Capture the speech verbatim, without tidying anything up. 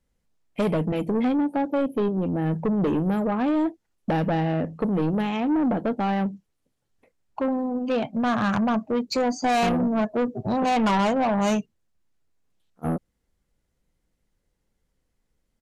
Ê, đợt này tôi thấy nó có cái phim gì mà cung điện ma quái á, bà bà cung điện ma ám á, bà có coi không? Cung điện ma ám mà tôi chưa xem, Ờ, mà tôi cũng nghe nói rồi. ờ,